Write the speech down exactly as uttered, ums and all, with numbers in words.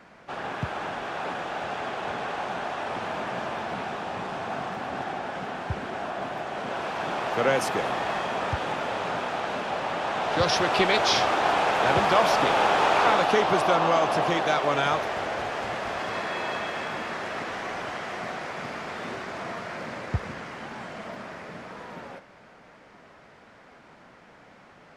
Goretzka. Joshua Kimmich. Lewandowski. Well, the keeper's done well to keep that one out.